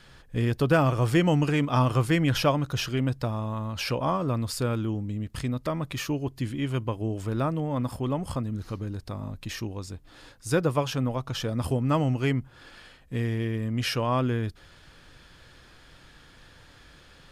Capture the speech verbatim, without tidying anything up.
אתה יודע, הערבים אומרים, הערבים ישר מקשרים את השואה לנושא הלאומי. מבחינתם הקישור הוא טבעי וברור, ולנו אנחנו לא מוכנים לקבל את הקישור הזה. זה דבר שנורא קשה. אנחנו אמנם אומרים אה, משואה ל...